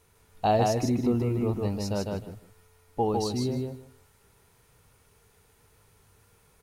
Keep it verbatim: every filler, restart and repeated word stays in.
Ha escrito libros de ensayo, poesía